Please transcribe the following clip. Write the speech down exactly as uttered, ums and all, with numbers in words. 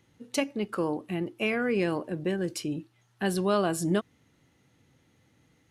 Technical and aerial ability, as well as knowledge